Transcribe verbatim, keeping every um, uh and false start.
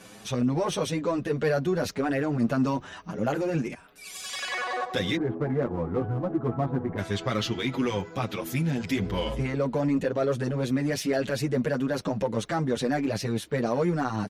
Son nubosos y con temperaturas que van a ir aumentando a lo largo del día. Talleres Periago, los neumáticos más eficaces para su vehículo, patrocina el tiempo. Cielo con intervalos de nubes medias y altas y temperaturas con pocos cambios. En Águila se espera hoy una